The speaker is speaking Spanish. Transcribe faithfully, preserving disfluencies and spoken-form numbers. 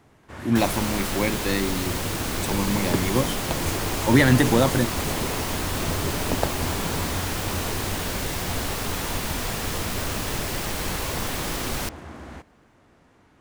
un lazo muy fuerte y somos muy amigos, obviamente puedo aprender.